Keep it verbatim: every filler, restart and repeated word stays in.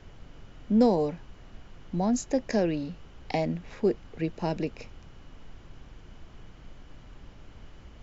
Knorr, Monster Curry and Food Republic